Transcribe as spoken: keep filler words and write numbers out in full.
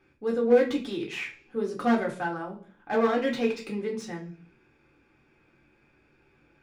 With a word to Guiche, who is a clever fellow, I will undertake to convince him.